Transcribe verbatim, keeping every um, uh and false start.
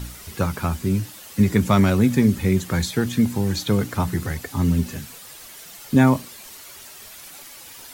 dot coffee, and you can find my LinkedIn page by searching for Stoic Coffee Break on LinkedIn. Now,